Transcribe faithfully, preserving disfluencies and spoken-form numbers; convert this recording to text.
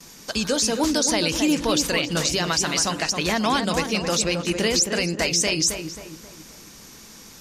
Y dos segundos a elegir y postre. Nos llamas a Mesón Castellano al novecientos veintitrés treinta y seis.